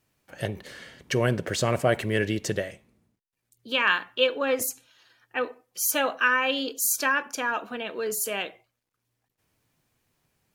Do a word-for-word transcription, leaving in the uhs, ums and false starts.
and join the Personify community today. Yeah, it was, I, so I stopped out when it was at